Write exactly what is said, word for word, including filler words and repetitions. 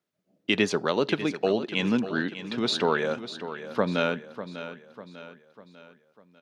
It is a relatively old inland route to Astoria from the from the from the from the